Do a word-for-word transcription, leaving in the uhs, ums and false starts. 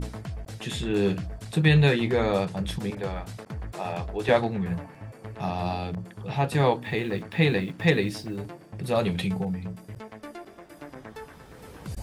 就是这边的一个蛮出名的呃国家公园啊、呃，它叫佩雷佩雷佩雷斯，不知道你有听过没？